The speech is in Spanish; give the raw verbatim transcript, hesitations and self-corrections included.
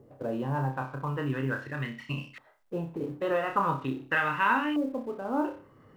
traían a la casa con delivery básicamente. Este, pero era como que trabajaba en el computador